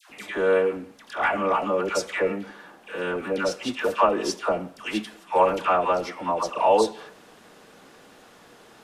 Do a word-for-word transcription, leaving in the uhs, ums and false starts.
äh, der eine oder andere wird das kennen. Äh, wenn das nicht der Fall ist, dann bricht vorne teilweise schon mal was aus.